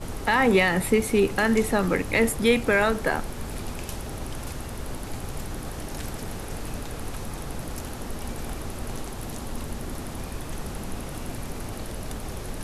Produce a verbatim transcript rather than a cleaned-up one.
Ah, ya, sí, sí, Andy Samberg. Es Jay Peralta.